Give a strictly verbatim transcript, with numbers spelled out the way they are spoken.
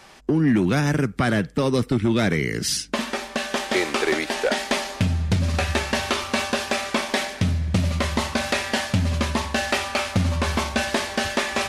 Un lugar para todos tus lugares. Entrevista.